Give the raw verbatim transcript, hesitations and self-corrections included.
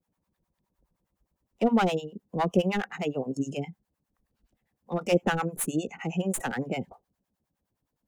因為我嘅軛係容易嘅，我嘅擔子係輕省嘅。